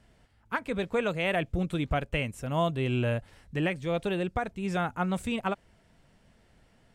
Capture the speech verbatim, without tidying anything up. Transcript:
Anche per quello che era il punto di partenza, no? Del, dell'ex giocatore del Partizan, hanno fin- alla